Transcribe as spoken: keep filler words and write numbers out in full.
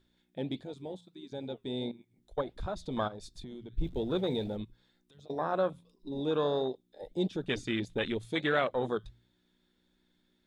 And because most of these end up being quite customized to the people living in them, there's a lot of little intricacies that you'll figure out over time.